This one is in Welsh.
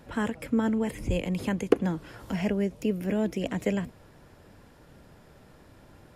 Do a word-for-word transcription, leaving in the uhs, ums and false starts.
Parc Manwerthu yn Llandudno oherwydd difrod i adeiladu